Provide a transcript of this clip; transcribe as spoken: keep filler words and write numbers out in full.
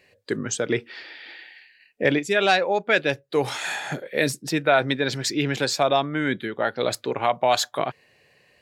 Eli, eli siellä ei opetettu sitä, että miten esimerkiksi ihmisille saadaan myytyä kaikenlaista turhaa paskaa.